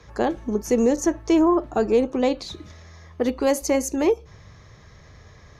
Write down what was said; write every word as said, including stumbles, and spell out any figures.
कर मुझसे मिल सकते हो। अगेन पोलाइट रिक्वेस्ट है इसमें।